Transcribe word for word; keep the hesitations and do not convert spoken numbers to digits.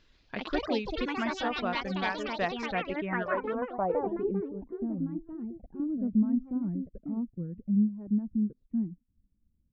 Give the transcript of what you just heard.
I quickly picked myself up, and rather vexed, I began a regular fight with the insolent Coon. He was of my size, but awkward, and he had nothing but strength.